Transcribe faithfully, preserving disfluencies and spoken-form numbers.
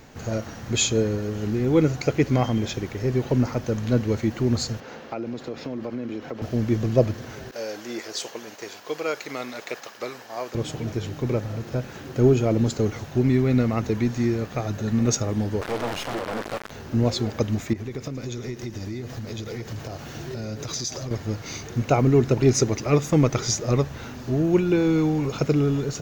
باش وانا تلاقيت معهم الشركه هذه وقمنا حتى بندوه في تونس على مستوى شنو البرنامج اللي نحب نقوم به بالضبط لسوق الانتاج الكبرى. كما اكدت قبل عاود سوق الانتاج الكبرى معناتها توجه على المستوى الحكومي وانا معناتها بيدي قاعد نسهر على الموضوع نواصل نقدموا فيه. لكن ثم اجراءات اداريه وثم اجراءات نتاع تخصيص الارض نتاع عملوا تبغير صبغه الارض ثم تخصيص الارض وخاطر